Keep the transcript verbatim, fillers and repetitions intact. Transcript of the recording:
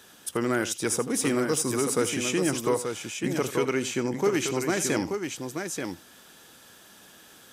Вспоминаешь те события, иногда создается ощущение, что Виктор Федорович Янукович, ну знаете,